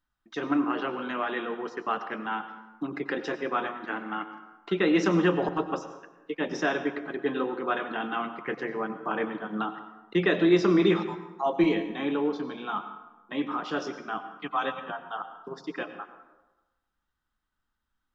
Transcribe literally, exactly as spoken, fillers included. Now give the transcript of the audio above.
German भाषा बोलने वाले लोगों से बात करना, उनके कल्चर के बारे में जानना, ठीक है, ये सब मुझे बहुत पसंद है, ठीक है, जैसे अरबिक अरबियन लोगों के बारे में जानना, उनके कल्चर के बारे में जानना, ठीक है, तो ये सब मेरी हॉबी है, नए लोगों से मिलना, नई भाषा सीखना, उनके बारे में जानना, दोस्ती करना।